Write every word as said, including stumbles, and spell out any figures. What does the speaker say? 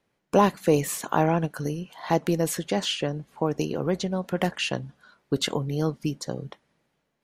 Blackface, ironically, had been a suggestion for the original production, which O'Neill vetoed.